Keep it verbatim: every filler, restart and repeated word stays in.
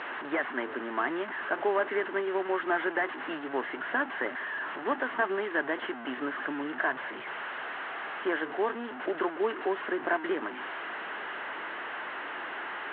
Ясное понимание, какого ответа на него можно ожидать, и его фиксация – вот основные задачи бизнес-коммуникации. Те же корни у другой острой проблемы –